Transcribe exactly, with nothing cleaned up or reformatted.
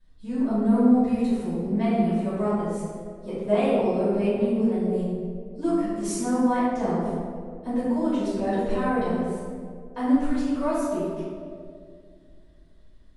You are no more beautiful than many of your brothers, yet they all obeyed me willingly. Look at the snow-white dove, and the gorgeous bird of paradise, and the pretty grosbeak.